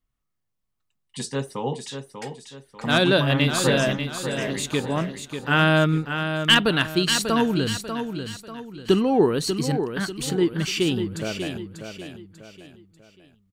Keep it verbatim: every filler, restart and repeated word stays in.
Just a thought. Just a thought. Just a thought. No, look, and it's, uh, it's, uh, it's a good one. Um, um, Abernathy, stolen. Stolen. Stolen. Dolores, Dolores is an absolute machine. machine.